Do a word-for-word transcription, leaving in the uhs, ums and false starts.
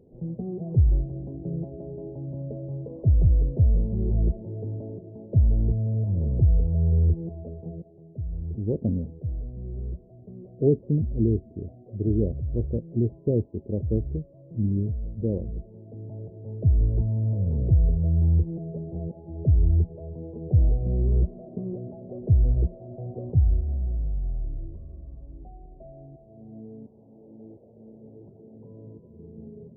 Вот они. Очень легкие, друзья. Просто легчайшие кроссовки New Balance.